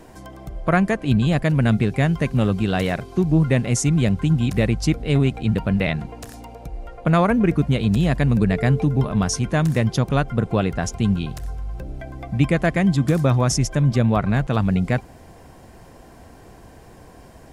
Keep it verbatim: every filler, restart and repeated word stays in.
Perangkat ini akan menampilkan teknologi layar, tubuh dan eSIM yang tinggi dari chip E W I C independen. Penawaran berikutnya ini akan menggunakan tubuh emas hitam dan coklat berkualitas tinggi. Dikatakan juga bahwa sistem jam warna telah meningkat